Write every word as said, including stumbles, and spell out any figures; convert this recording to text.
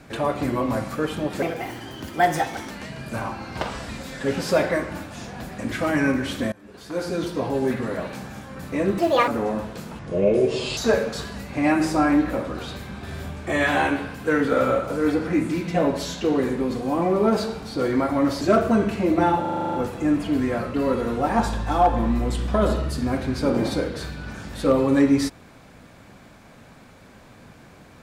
Talking about my personal favorite band, Led Zeppelin. Now, take a second and try and understand this. This is the Holy Grail. In the door, all six hand signed covers. And there's a there's a pretty detailed story that goes along with this, so you might want to see. Zeppelin came out with In Through the Outdoor. Their last album was Presence in nineteen seventy-six. So when they decided